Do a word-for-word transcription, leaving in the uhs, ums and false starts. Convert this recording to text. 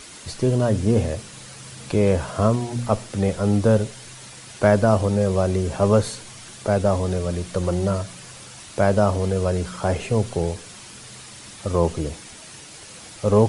इस्तिग़ना ये है कि हम अपने अंदर पैदा होने वाली हवस, पैदा होने वाली तमन्ना, पैदा होने वाली ख्वाहिशों को रोक लें। रोक